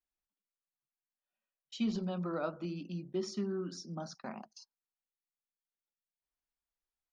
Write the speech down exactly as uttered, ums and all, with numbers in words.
She is a member of the Ibisu Muskrats.